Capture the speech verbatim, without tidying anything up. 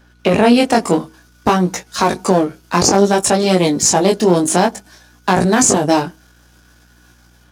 Erraietako punk hardcore asaldatzailearen zaletuontzat arnasa da.